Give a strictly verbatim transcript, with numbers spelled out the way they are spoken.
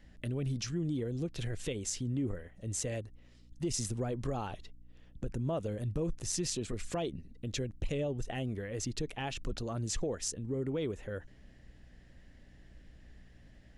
And when he drew near and looked at her face, he knew her, and said, "This is the right bride." But the mother and both the sisters were frightened, and turned pale with anger as he took Ashputtel on his horse and rode away with her.